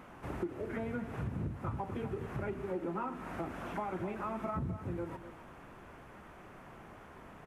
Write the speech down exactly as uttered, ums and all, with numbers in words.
kunt opnemen. Nou, april spreid je over de Haag. Zwaar is heen aanvragen. En dan